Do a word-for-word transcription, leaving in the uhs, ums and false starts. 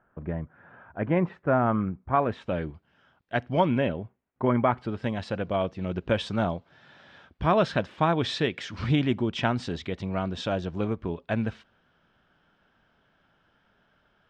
game. Against um, Palace, though, at one nil, going back to the thing I said about, you know, the personnel, Palace had five or six really good chances getting around the size of Liverpool, and the